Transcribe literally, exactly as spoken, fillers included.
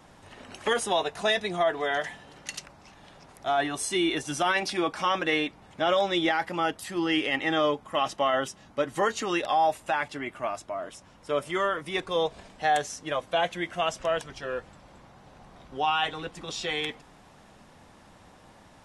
First of all, the clamping hardware, uh, you'll see, is designed to accommodate not only Yakima, Thule, and Inno crossbars, but virtually all factory crossbars. So if your vehicle has, you know, factory crossbars, which are wide, elliptical shaped,